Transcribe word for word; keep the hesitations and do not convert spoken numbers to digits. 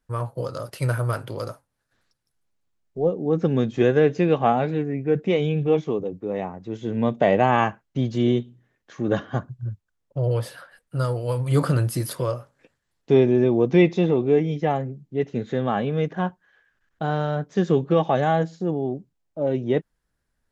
蛮火的，听的还蛮多的。我我怎么觉得这个好像是一个电音歌手的歌呀？就是什么百大 D J 出的。哦，我是那我有可能记错了。对对对，我对这首歌印象也挺深嘛，因为它，呃，这首歌好像是我。